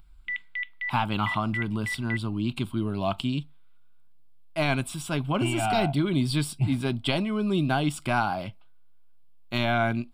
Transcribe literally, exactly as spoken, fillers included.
having a hundred listeners a week if we were lucky. And it's just like, what is yeah. this guy doing? He's just, he's a genuinely nice guy. And